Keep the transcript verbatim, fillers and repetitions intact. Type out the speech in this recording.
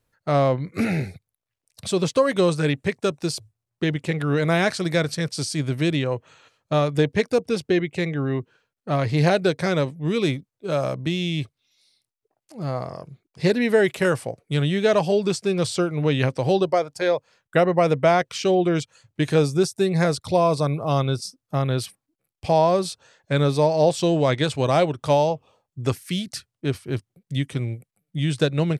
Um, so the story goes that he picked up this baby kangaroo, and I actually got a chance to see the video. Uh, they picked up this baby kangaroo. Uh, he had to kind of really uh, be, uh, he had to be very careful. You know, you got to hold this thing a certain way. You have to hold it by the tail, grab it by the back, shoulders, because this thing has claws on, on his, on his paws, and is also, I guess, what I would call the feet, if, if you can use that nomenclature.